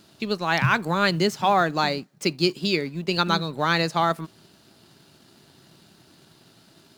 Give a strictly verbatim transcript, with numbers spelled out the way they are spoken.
She was like, I grind this hard, like, to get here. You think I'm not going to grind as hard for